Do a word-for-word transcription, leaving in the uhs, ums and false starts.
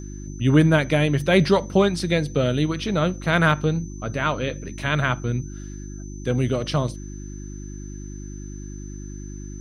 You win that game. If they drop points against Burnley, which, you know, can happen. I doubt it, but it can happen. Then we've got a chance.